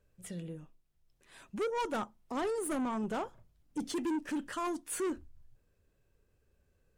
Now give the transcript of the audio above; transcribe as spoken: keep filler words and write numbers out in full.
getiriliyor. Bu oda aynı zamanda iki bin kırk altı